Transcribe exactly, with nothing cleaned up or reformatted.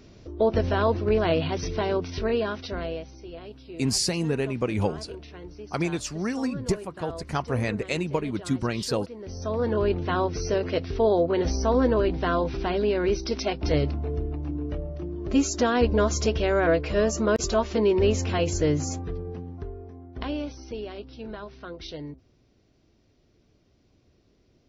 or the valve relay has failed three after A S C A Q. Insane that anybody holds it. I mean, it's really difficult to comprehend anybody with two brain cells. In the solenoid valve circuit four when a solenoid valve failure is detected. This diagnostic error occurs most often in these cases. A S C A Q malfunction.